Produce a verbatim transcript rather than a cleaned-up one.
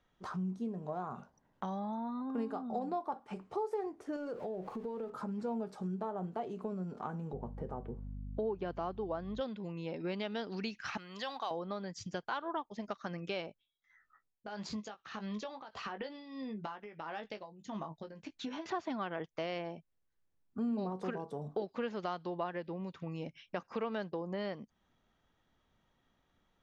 당기는 거야. 그러니까 아, 언어가 백 퍼센트 어, 그거를 감정을 전달한다? 이거는 아닌 것 같아, 나도. 오, 야, 나도 완전 동의해. 왜냐면 우리 감정과 언어는 진짜 따로라고 생각하는 게, 난 진짜 감정과 다른 말을 말할 때가 엄청 많거든. 특히 회사 생활할 때. 응, 어, 맞아, 그래, 맞아. 어, 그래서 나 너 말에 너무 동의해. 야, 그러면 너는